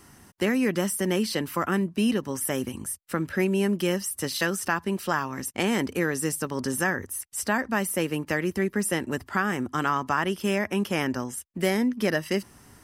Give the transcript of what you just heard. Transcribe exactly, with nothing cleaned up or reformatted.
They're your destination for unbeatable savings, from premium gifts to show-stopping flowers and irresistible desserts. Start by saving thirty-three percent with Prime on all body care and candles. Then get a fifty